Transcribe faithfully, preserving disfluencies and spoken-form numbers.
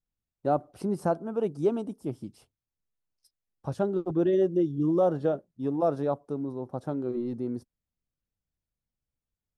Ya şimdi serpme börek yemedik ya hiç. Paçanga böreğine de yıllarca yıllarca yaptığımız o paçanga yediğimiz